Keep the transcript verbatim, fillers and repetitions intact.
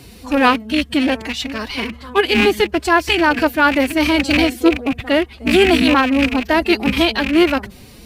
खुराक की किल्लत का शिकार है और इनमें से पचासी लाख अफराद ऐसे हैं जिन्हें सुबह उठकर ये नहीं मालूम होता कि उन्हें अगले वक्त